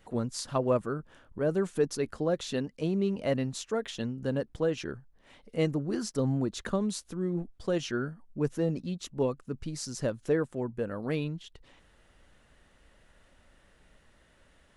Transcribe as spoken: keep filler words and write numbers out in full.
sequence, however, rather fits a collection aiming at instruction than at pleasure, and the wisdom which comes through pleasure within each book, the pieces have therefore been arranged